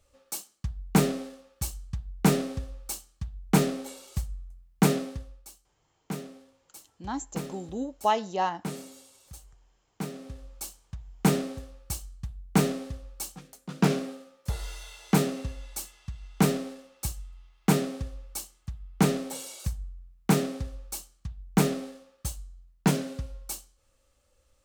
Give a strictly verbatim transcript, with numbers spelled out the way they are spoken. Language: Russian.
Настя глупая.